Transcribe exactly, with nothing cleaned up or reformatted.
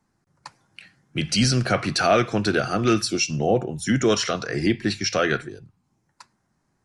Mit diesem Kapital konnte der Handel zwischen Nord- und Süddeutschland erheblich gesteigert werden.